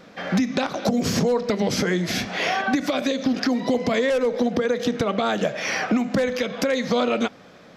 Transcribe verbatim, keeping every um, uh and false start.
de dar conforto a vocês, de fazer com que um companheiro ou companheira que trabalha não perca três horas na